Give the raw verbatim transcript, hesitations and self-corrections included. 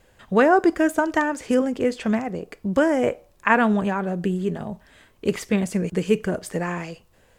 Well, because sometimes healing is traumatic, but I don't want y'all to be, you know, experiencing the, the hiccups that I